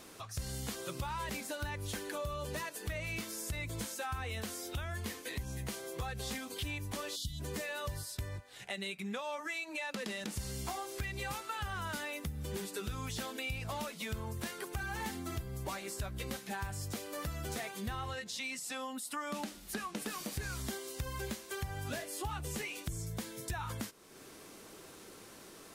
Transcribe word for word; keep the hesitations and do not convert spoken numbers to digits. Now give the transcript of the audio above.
The body's electrical, that's basic science. Learn physics, but you keep pushing pills and ignoring evidence. Open your mind, who's delusional, me or you? Think about it, why you're stuck in the past. Technology zooms through. Zoom, zoom, zoom. Let's swap seats. Doc.